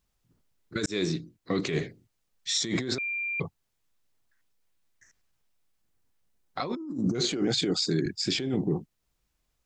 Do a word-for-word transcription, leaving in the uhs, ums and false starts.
Vas-y, vas-y. Ok. Je sais que ça. Ah oui, bien sûr, bien sûr, c'est c'est chez nous, quoi.